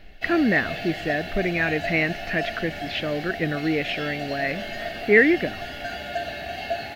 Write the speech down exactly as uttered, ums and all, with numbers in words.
"Come now," he said, putting out his hand to touch Chris's shoulder in a reassuring way. "Here you go."